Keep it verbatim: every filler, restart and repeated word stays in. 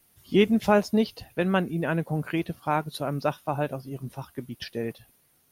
Jedenfalls nicht, wenn man ihnen eine konkrete Frage zu einem Sachverhalt aus ihrem Fachgebiet stellt.